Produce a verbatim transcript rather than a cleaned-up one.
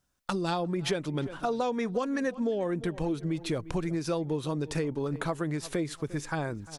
Allow me, gentlemen, allow me one minute more, interposed Mitya, putting his elbows on the table and covering his face with his hands.